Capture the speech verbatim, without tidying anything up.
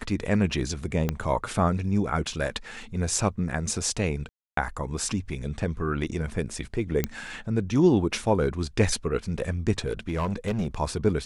energies of the gamecock found a new outlet in a sudden and sustained attack on the sleeping and temporarily inoffensive pigling, and the duel which followed was desperate and embittered beyond any possibility